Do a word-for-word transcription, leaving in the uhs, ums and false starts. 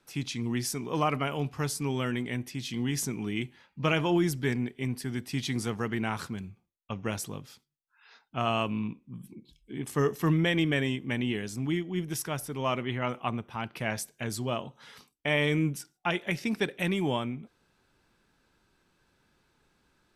teaching recently, a lot of my own personal learning and teaching recently, but I've always been into the teachings of Rabbi Nachman of Breslov um, for for many, many, many years. And we, we've discussed it a lot over here on, on the podcast as well. And I, I think that anyone